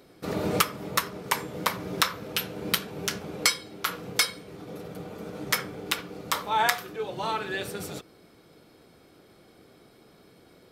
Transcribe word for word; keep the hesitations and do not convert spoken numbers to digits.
I have to do a lot of this. This is